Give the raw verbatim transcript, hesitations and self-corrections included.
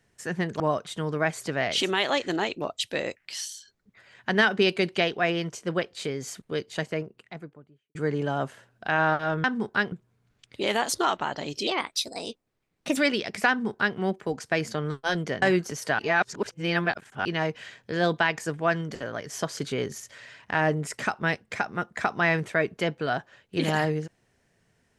and then watch and all the rest of it. She might like the Night Watch books. And that would be a good gateway into the Witches, which I think everybody really love. Um, and, and, yeah, that's not a bad idea, actually. Because really, because Ankh-Morpork's based on London, loads of stuff. Yeah, you know, you know, the little bags of wonder like sausages, and cut my cut my cut my own throat dibbler. You yeah. know,